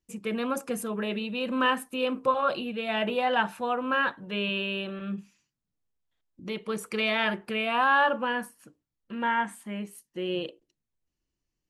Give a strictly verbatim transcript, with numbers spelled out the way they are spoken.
Si tenemos que sobrevivir más tiempo, idearía la forma de, de pues crear, crear más, más este